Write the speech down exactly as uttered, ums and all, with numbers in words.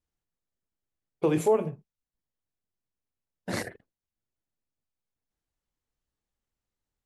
Califórnia?